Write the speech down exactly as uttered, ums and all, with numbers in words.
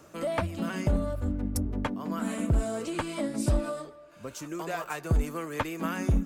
taking over my body and soul. But you knew that I don't even really mind.